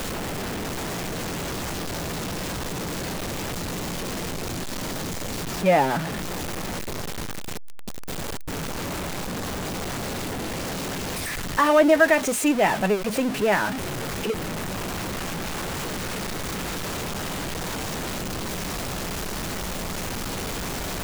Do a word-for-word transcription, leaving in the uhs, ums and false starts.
Yeah. Oh, I never got to see that, but I think, yeah. It,